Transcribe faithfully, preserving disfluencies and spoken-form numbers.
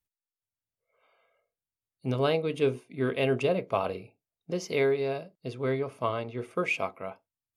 In the language of your energetic body, this area is where you'll find your first chakra,